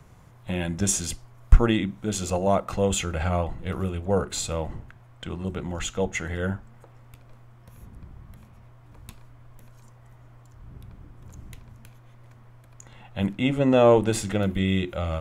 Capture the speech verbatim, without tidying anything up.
And this is pretty, this is a lot closer to how it really works. So do a little bit more sculpture here. And even though this is going to be uh,